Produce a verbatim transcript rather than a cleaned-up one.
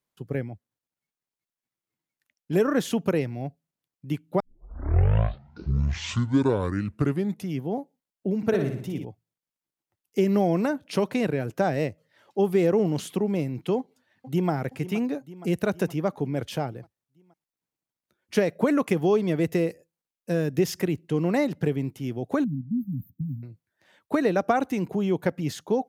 supremo. L'errore supremo di qua considerare il preventivo un preventivo e non ciò che in realtà è, ovvero uno strumento di marketing e trattativa commerciale. Cioè, quello che voi mi avete eh, descritto non è il preventivo, quello, quella è la parte in cui io capisco